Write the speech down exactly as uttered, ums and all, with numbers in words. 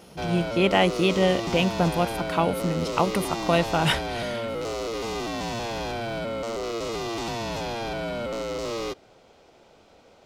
Wie jeder, jede denkt beim Wort verkaufen, nämlich Autoverkäufer.